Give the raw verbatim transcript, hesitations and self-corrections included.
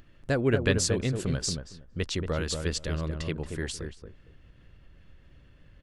That would have been so infamous. Mitchie brought his fist down on the table fiercely.